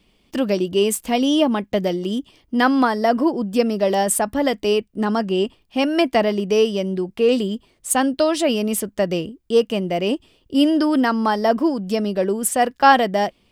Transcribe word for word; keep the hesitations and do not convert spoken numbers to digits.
ತ್ರುಗಳಿಗೆ ಸ್ಥಳೀಯ ಮಟ್ಟದಲ್ಲಿ ನಮ್ಮ ಲಘು ಉದ್ಯಮಿಗಳ ಸಫಲತೆ ನಮಗೆ ಹೆಮ್ಮೆ ತರಲಿದೆ ಎಂದು ಕೇಳಿ ಸಂತೋಷ ಎನಿಸುತ್ತದೆ ಏಕೆಂದರೆ ಇಂದು ನಮ್ಮ ಲಘು ಉದ್ಯಮಿಗಳು ಸರ್ಕಾರದ